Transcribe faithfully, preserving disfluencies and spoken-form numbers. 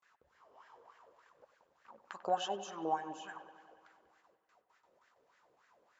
покажи джуманджи